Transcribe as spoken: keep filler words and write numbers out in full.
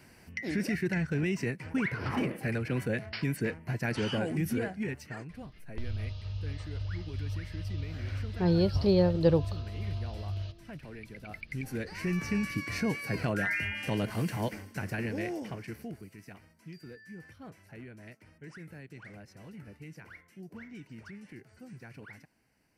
石器时代很危险，会打猎才能生存，因此大家觉得女子越强壮才越美。但是如果这些石器美女生在汉朝，就没人要了。汉朝人觉得女子身轻体瘦才漂亮，到了唐朝，大家认为胖是富贵之相，女子越胖才越美。而现在变成了小脸的天下，五官立体精致更加受大家。